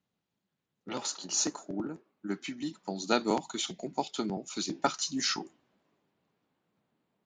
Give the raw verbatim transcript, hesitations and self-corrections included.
Lorsqu'il s'écroule, le public pense d'abord que son comportement faisait partie du show.